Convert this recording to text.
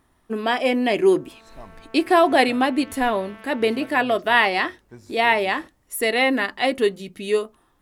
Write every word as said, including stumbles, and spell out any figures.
ma en Nairobi. Ikaw gari madhi town ka bendi kalo Dhaya, Yaya, Serena aito G P O.